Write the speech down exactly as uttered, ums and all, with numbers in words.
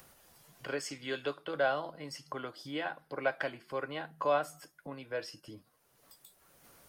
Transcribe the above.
Recibió el doctorado en psicología por la California Coast University.